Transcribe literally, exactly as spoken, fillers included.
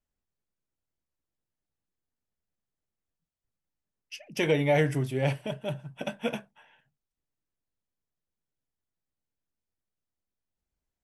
这个应该是主角。